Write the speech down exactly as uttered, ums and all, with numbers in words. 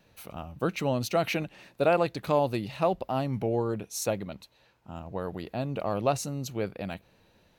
uh, virtual instruction that I like to call the Help I'm Bored segment, uh, where we end our lessons with an